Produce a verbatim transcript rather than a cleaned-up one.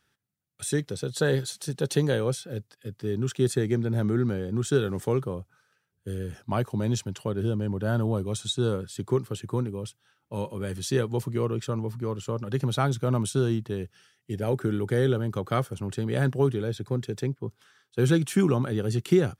og sigter, så, så, så der tænker jeg også, at, at nu skal jeg til igennem den her mølle med, nu sidder der nogle folk og øh, micromanagement, tror jeg det hedder med moderne ord, ikke også, så sidder sekund for sekund, ikke også, og, og verificerer, hvorfor gjorde du ikke sådan, hvorfor gjorde du sådan, og det kan man sagtens gøre, når man sidder i et, et afkølet lokale med en kop kaffe og sådan nogle ting, men jeg har en brøkdel af et sekund til at tænke på. Så jeg er jo slet ikke i tvivl om, at jeg risikerer